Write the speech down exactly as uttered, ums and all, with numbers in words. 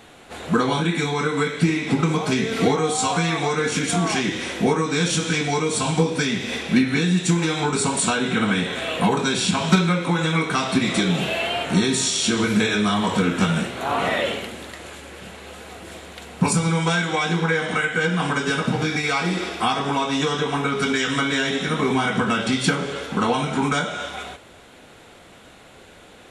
ഇവിടെ വന്നിരിക്കുന്ന ഓരോ വ്യക്തിയെയും കുടുംബത്തെയും ഓരോ സഭയും ഓരോ ശുശ്രൂഷയും ഓരോ ദേശത്തെയും ഓരോ സംഭവത്തെയും വിവേചിച്ചുകൊണ്ട് ഞങ്ങളോട് സംസാരിക്കണമേ. അവിടുത്തെ ശബ്ദം കേൾക്കുവാൻ ഞങ്ങൾ കാത്തിരിക്കുന്നു, യേശുവിന്റെ നാമത്തിൽ തന്നെ. പ്രസംഗത്തിന് മുമ്പായ ഒരു വാചകം കൂടെ ഞാൻ പറയട്ടെ. നമ്മുടെ ജനപ്രതിനിധിയായി ആറന്മുള നിയോജക മണ്ഡലത്തിന്റെ എം എൽ എ ആയിരിക്കുന്ന ബഹുമാനപ്പെട്ട ടീച്ചർ ഇവിടെ വന്നിട്ടുണ്ട്.